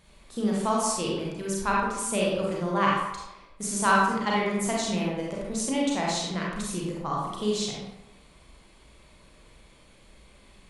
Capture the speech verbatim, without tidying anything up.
King, a false statement, it was proper to say it over the left. This is often uttered in such manner that the person addressed should not perceive the qualification.